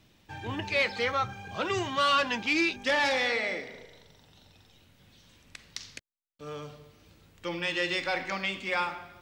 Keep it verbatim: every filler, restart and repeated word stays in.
उनके सेवक हनुमान की जय। तुमने जय जयकार क्यों नहीं किया?